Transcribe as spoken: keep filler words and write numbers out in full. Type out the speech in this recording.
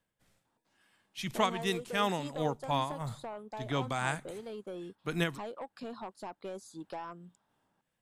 She probably didn't count on Orpah to go back, but never.